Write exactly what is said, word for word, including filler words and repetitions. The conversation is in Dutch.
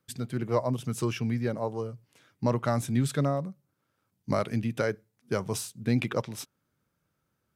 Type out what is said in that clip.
is natuurlijk wel anders met social media en alle Marokkaanse nieuwskanalen. Maar in die tijd ja, was denk ik Atlas